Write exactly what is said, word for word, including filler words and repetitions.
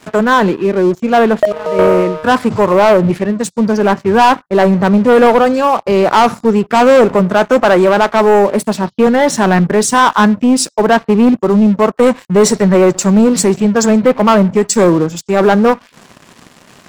y reducir la velocidad del tráfico rodado en diferentes puntos de la ciudad, el Ayuntamiento de Logroño eh, ha adjudicado el contrato para llevar a cabo estas acciones a la empresa Antis Obra Civil por un importe de setenta y ocho mil seiscientos veinte coma veintiocho euros. Estoy hablando